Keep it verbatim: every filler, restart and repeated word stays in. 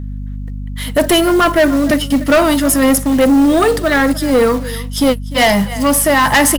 Eu tenho uma pergunta aqui que provavelmente você vai responder muito melhor do que eu, que é, você, assim,